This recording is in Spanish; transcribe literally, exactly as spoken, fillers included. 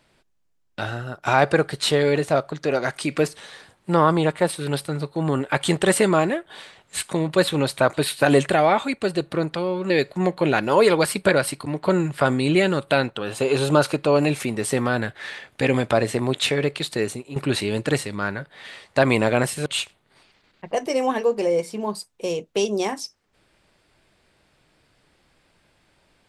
Ah, ay, pero qué chévere esa cultura. Aquí, pues, no, mira que eso no es tanto común. Aquí entre semana es como, pues, uno está, pues, sale el trabajo y, pues, de pronto le ve como con la novia, algo así, pero así como con familia, no tanto. Ese- Eso es más que todo en el fin de semana. Pero me parece muy chévere que ustedes, inclusive entre semana, también hagan así. Acá tenemos algo que le decimos eh, peñas.